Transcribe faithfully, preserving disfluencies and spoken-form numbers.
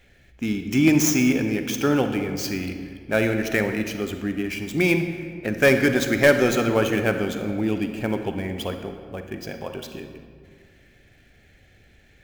the D and C and the external D and C. Now you understand what each of those abbreviations mean, and thank goodness we have those, otherwise you'd have those unwieldy chemical names like the, like the example I just gave you.